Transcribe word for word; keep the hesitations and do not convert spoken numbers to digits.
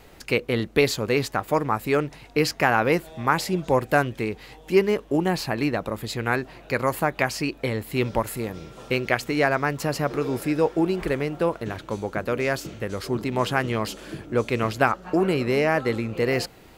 que el peso de esta formación es cada vez más importante. Tiene una salida profesional que roza casi el cien por cien. En Castilla-La Mancha se ha producido un incremento en las convocatorias de los últimos años, lo que nos da una idea del interés